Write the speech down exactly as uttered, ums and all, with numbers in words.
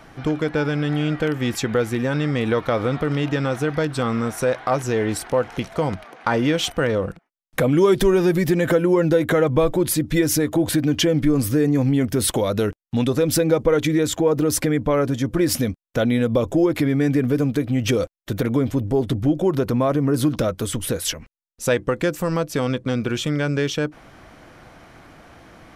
Duket edhe në një intervistë që braziliani Melo ka dhënë për median azerbajdxanase azerisport pikë com. Ai është shprehur: Kam luajtur edhe vitin e kaluar ndaj Karabakut si pjesë e Kuksit në Champions dhe e njoh mirë këtë skuadër. Mund të them se nga paraqitja e skuadrës kemi para të që prisnim. Tani në Baku e kemi mendjen vetëm tek një gjë, të tregojmë futboll të bukur dhe të marrim rezultat të suksesshëm. Sa i përket formacionit në ndryshim nga ndeshja